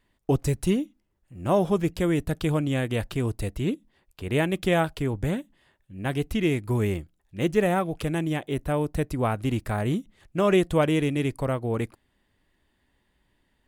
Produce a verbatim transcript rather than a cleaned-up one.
Ũteti no ũhũthĩke wĩ ta kĩhonia gĩa kĩũteti kĩrĩa nĩ kĩa kĩũmbe na gĩtirĩ ngũĩ. Nĩ njĩra ya gũkenania ĩta ũteti wa thirikari, no rĩtwa rĩrĩ nĩ rĩkoragwo rĩ